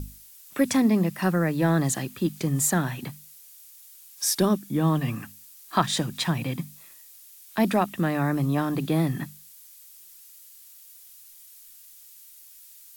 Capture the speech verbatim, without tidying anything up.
pretending to cover a yawn as I peeked inside. "Stop yawning," Hasho chided. I dropped my arm and yawned again.